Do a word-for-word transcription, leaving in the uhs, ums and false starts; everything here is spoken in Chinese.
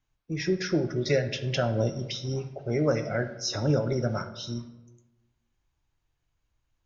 秘书处逐渐成长为一匹魁伟而强有力的马匹。